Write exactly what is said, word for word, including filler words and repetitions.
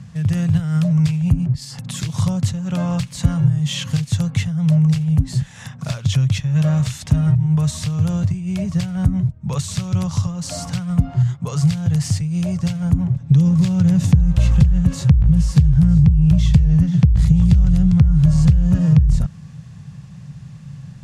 دلم نیست تو خاطراتم، عشق تو کم نیست. هر جا که رفتم با سارا دیدم، با سارا خواستم باز نرسیدم. دوباره فکرت مثل همیشه، خیال محضت